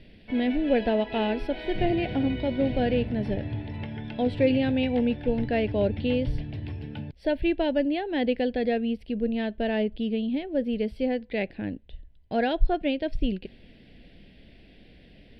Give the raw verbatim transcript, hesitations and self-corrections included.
मैं हूं वर्दा वकार। सबसे पहले अहम खबरों पर एक नज़र। ऑस्ट्रेलिया में ओमिक्रॉन का एक और केस। सफरी पाबंदियां मेडिकल तजावीज़ की बुनियाद पर आयद की गई हैं, वज़ीर सेहत ग्रेग हंट। और अब खबरें तफसील के।